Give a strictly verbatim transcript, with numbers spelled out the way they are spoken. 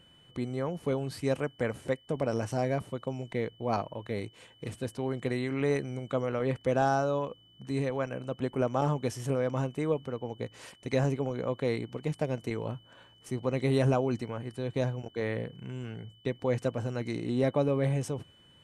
opinión fue un cierre perfecto para la saga. Fue como que, wow, ok, esto estuvo increíble, nunca me lo había esperado. Dije, bueno, era una película más, aunque sí se lo veía más antigua, pero como que te quedas así como que, ok, ¿por qué es tan antigua? Se supone que ya es la última, y tú te quedas como que, "Mm, ¿qué puede estar pasando aquí?". Y ya cuando ves eso